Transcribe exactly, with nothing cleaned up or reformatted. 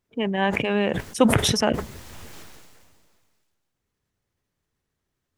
Que nada que ver. Sup- o sea,